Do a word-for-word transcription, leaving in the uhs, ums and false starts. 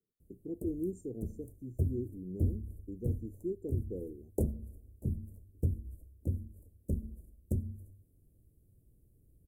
Les contenus seront certifiés ou non, identifiés comme tels.